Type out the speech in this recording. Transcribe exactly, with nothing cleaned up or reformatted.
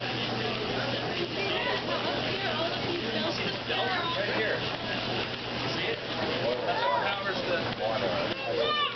Right here. See it? Powers the